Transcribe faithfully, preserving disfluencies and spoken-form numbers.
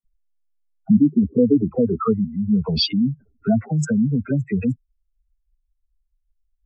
Dès qu'on savait des cas de Covid dix-neuf en Chine, la France a mis en place des restrictions.